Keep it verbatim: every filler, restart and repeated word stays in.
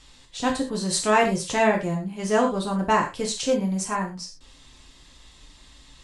Shattuck was astride his chair again, his elbows on the back, his chin in his hands.